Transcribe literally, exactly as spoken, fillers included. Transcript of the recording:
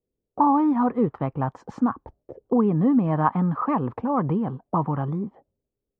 A I har utvecklats snabbt och är numera en självklar del av våra liv.